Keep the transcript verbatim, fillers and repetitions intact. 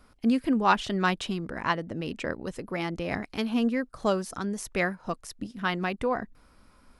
"And you can wash in my chamber," added the Major with a grand air, "and hang your clothes on the spare hooks behind my door."